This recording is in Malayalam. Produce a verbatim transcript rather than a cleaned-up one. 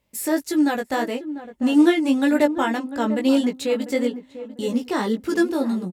സെർച്ചും നടത്താതെ നിങ്ങൾ നിങ്ങളുടെ പണം കമ്പനിയിൽ നിക്ഷേപിച്ചതിൽ എനിക്ക് അത്ഭുതം തോന്നുന്നു.